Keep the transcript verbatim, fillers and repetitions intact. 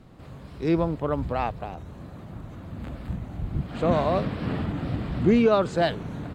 evam parampara prap. So, be yourself.